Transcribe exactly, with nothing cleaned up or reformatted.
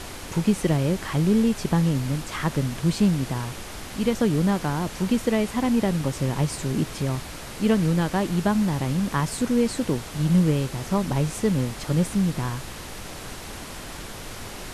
북이스라엘 갈릴리 지방에 있는 작은 도시입니다. 이래서 요나가 북이스라엘 사람이라는 것을 알 수 있지요. 이런 요나가 이방 나라인 아수르의 수도 니느웨에 가서 말씀을 전했습니다.